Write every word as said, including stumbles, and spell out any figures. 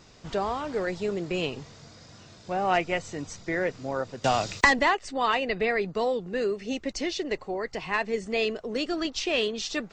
Dog or a human being? Well, I guess in spirit, more of a dog. And that's why, in a very bold move, he petitioned the court to have his name legally changed to